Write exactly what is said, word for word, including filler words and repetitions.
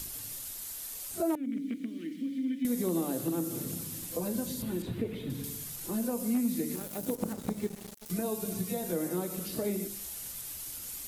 Hello, Mister Price. What do you want to do with your life? And I'm, well, I love science fiction. I love music. I, I thought perhaps we could meld them together and I could train